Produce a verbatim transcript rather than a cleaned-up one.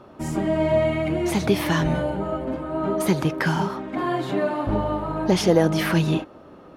Celle des femmes, celle des corps, la chaleur du foyer.